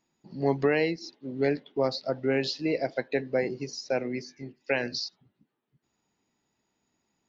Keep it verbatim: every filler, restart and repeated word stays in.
Mowbray's wealth was adversely affected by his service in France.